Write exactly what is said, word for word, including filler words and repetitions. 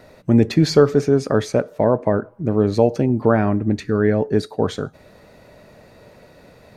When the two surfaces are set far apart, the resulting ground material is coarser.